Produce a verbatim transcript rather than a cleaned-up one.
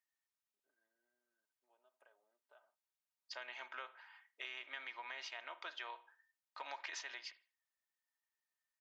Buena pregunta. O sea, un ejemplo, eh, mi amigo me decía, no, pues yo como que selecciono